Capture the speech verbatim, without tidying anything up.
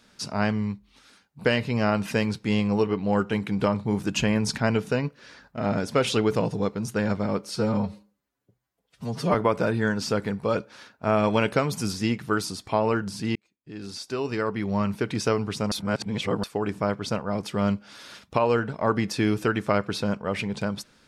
I'm banking on things being a little bit more dink and dunk, move the chains kind of thing, uh, especially with all the weapons they have out. So we'll talk about that here in a second. But uh, when it comes to Zeke versus Pollard, Zeke is still the R B one, fifty-seven percent forty-five percent routes run. Pollard, R B two, thirty-five percent rushing attempts.